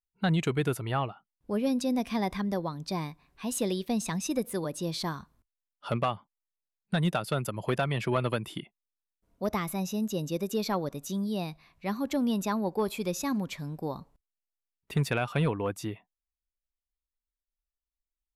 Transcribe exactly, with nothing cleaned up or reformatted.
那你准备的怎么样了？我认真的看了他们的网站，还写了一份详细的自我介绍。很棒。那你打算怎么回答面试官的问题？我打算先简洁的介绍我的经验，然后正面讲我过去的项目成果。听起来很有逻辑。